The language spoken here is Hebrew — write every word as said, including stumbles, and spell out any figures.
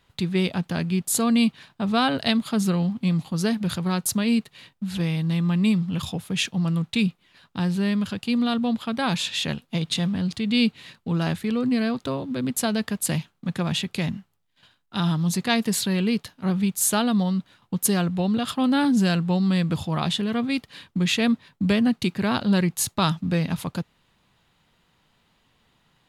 טבעי התאגיד סוני, אבל הם חזרו עם חוזה בחברה עצמאית ונאמנים לחופש אומנותי. אז מחכים לאלבום חדש של אייץ' אם אל טי די, אולי אפילו נראה אותו במצעד הקצה, מקווה שכן. המוזיקאית ישראלית רבית סלמון הוציא אלבום לאחרונה, זה אלבום בכורה של רבית בשם בין התקרה לרצפה בהפקת